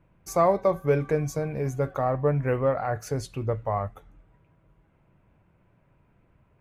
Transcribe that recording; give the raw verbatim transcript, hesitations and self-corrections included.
South of Wilkinson is the Carbon River access to the park.